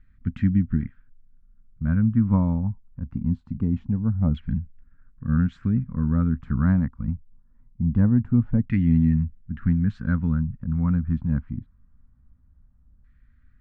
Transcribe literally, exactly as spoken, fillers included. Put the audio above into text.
But to be brief, Madame Duval, at the instigation of her husband, earnestly, or rather tyrannically, endeavored to effect a union between Miss Evelyn and one of his nephews.